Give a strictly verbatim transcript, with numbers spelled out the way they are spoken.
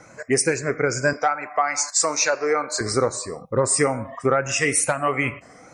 Jesteśmy prezydentami państw sąsiadujących z Rosją. Rosją, która dzisiaj stanowi